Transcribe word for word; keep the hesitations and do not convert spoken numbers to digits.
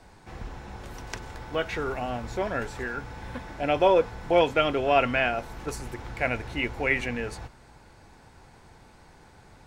lecture on sonars here, and although it boils down to a lot of math, this is the kind of the key equation is